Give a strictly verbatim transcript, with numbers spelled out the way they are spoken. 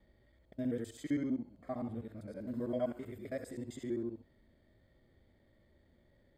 And then there's two problems when it comes to that. Number one, if it gets into